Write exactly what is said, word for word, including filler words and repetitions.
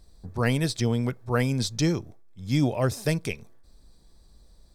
Brain is doing what brains do. You are thinking.